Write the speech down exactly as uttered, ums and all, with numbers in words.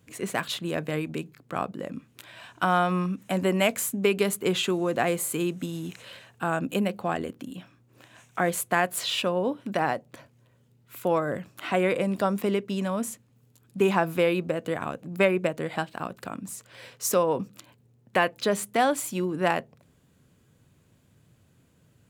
is actually a very big problem. Um, and the next biggest issue would I say be um, inequality. Our stats show that for higher income Filipinos, they have very better out, very better health outcomes. So that just tells you that